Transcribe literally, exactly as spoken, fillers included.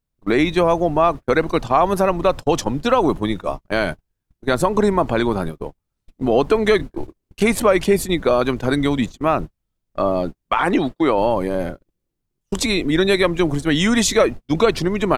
레이저하고 막 별의별 걸 다 하는 사람보다 더 젊더라고요, 보니까. 예. 그냥 선크림만 바르고 다녀도. 뭐 어떤 게 케이스 바이 케이스니까 좀 다른 경우도 있지만, 어, 많이 웃고요. 예. 솔직히 이런 얘기하면 좀 그렇지만 이유리 씨가 눈가에 주름이 좀